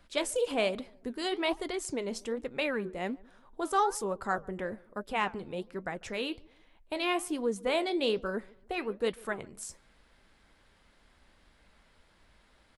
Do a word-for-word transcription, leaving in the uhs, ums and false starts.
Jesse Head, the good Methodist minister that married them, was also a carpenter or cabinet maker by trade, and as he was then a neighbor, they were good friends.